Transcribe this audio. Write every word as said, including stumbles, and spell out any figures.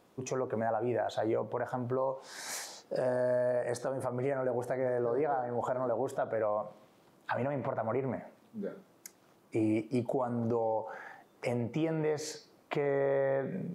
Escucho lo que me da la vida. O sea, yo, por ejemplo, eh, esto a mi familia no le gusta que lo diga, a mi mujer no le gusta, pero a mí no me importa morirme. Yeah. Y, y cuando entiendes que